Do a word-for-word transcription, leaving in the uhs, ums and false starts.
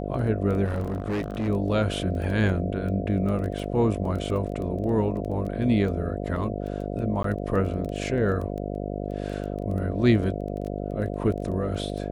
I had rather have a great deal less in hand, and do not expose myself to the world upon any other account than my present share. When I leave it, I quit the rest.